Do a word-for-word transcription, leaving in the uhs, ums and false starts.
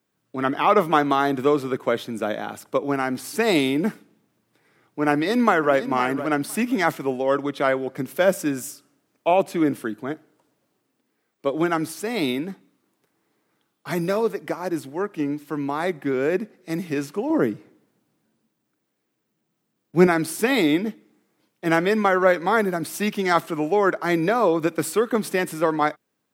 When I'm out of my mind, those are the questions I ask. But when I'm sane, when I'm in my right in mind, my right when I'm seeking after the Lord, which I will confess is all too infrequent, but when I'm sane, I know that God is working for my good and his glory. When I'm sane and I'm in my right mind and I'm seeking after the Lord, I know that the circumstances are my